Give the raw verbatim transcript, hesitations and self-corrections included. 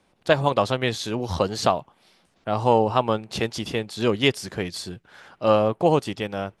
在荒岛上面食物很少，然后他们前几天只有叶子可以吃，呃，过后几天呢，